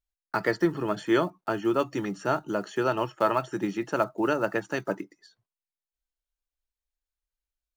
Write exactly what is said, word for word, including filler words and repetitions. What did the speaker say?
Aquesta informació ajuda a optimitzar l'acció de nous fàrmacs dirigits a la cura d'aquesta hepatitis.